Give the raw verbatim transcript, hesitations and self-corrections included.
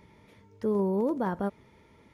তো বাবা